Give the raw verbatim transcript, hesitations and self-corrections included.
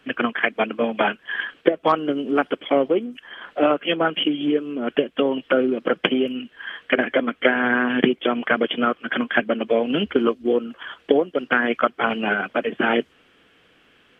ในขนมขายบันบางบานแต่พอหนึ่งรัฐพลวิ่งที่บ้านพี่เยี่ยมเตะตรงเตอประเพียนคณะกรรมการรีจอมการบัชนาในขนมขายบันบางนึงคือหลบวนโป้นปนตายกอดปานปฏิเสธ